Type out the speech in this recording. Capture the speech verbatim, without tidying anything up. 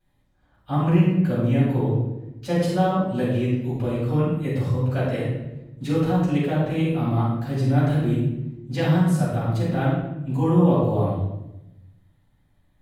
ᱟᱢᱨᱮᱱ ᱠᱟᱹᱢᱤᱭᱟᱹ ᱠᱚ ᱪᱟᱪᱞᱟᱣ ᱞᱟᱹᱜᱤᱫ ᱩᱯᱟᱹᱭ ᱠᱷᱚᱱ ᱮᱛᱚᱦᱚᱵ ᱠᱟᱛᱮ ᱡᱚᱛᱷᱟᱛ ᱞᱮᱠᱟᱛᱮ ᱟᱢᱟᱜ ᱠᱷᱟᱡᱱᱟ ᱫᱷᱟᱹᱵᱤᱡ ᱡᱟᱦᱟᱱ ᱥᱟᱛᱟᱢ ᱪᱮᱛᱟᱱ ᱜᱚᱲᱚ ᱟᱠᱚᱣᱟᱢ ᱾